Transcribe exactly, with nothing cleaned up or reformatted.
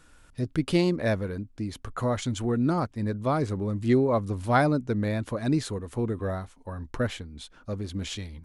It became evident these precautions were not inadvisable in view of the violent demand for any sort of photograph or impressions of his machine.